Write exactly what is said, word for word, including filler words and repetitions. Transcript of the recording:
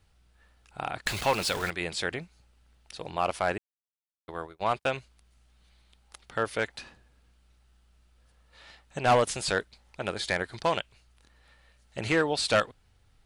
uh, components that we're going to be inserting. So we'll modify these where we want them. Perfect. And now let's insert another standard component. And here we'll start